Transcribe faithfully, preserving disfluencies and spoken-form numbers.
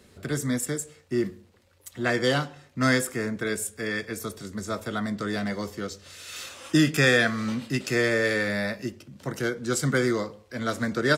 Tres meses y la idea no es que entres eh, estos tres meses a hacer la mentoría de negocios y que, y que y, porque yo siempre digo, en las mentorías